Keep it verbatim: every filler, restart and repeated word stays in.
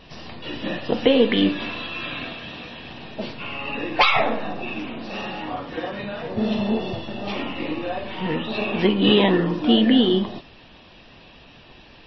The babies. There's Ziggy and T B.